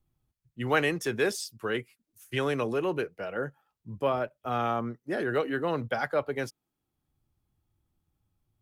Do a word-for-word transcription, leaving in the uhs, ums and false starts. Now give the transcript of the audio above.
you went into this break feeling a little bit better, but um, yeah, you're go- you're going back up against